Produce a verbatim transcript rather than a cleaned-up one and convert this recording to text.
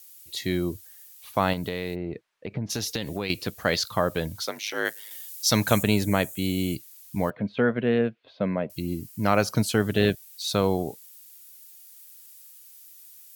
to find a, a consistent way to price carbon? Because I'm sure some companies might be more conservative, some might be not as conservative. So